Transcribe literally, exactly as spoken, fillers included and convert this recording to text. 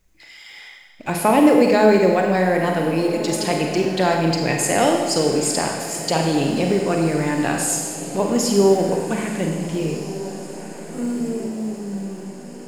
I find that we go either one way or another. We either just take a deep dive into ourselves or we start studying everybody around us. What was your, what, what happened with you?